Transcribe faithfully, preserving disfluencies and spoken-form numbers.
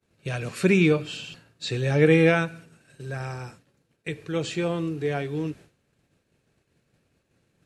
Y a los fríos se le agrega la explosión de algún